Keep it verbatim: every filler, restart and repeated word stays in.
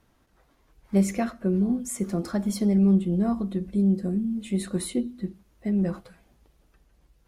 L'escarpement s'étend traditionnellement du nord de Blindon jusqu'au sud de Pemberton.